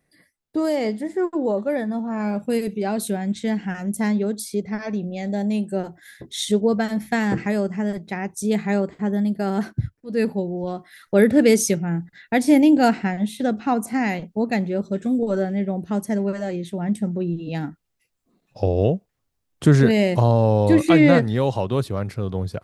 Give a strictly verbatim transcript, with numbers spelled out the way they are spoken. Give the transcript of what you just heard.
对，就是我个人的话，会比较喜欢吃韩餐，尤其它里面的那个石锅拌饭，还有它的炸鸡，还有它的那个部队火锅，我是特别喜欢。而且那个韩式的泡菜，我感觉和中国的那种泡菜的味道也是完全不一样。哦，就是对，就哦，哎，那是你有好多喜欢吃的东西啊。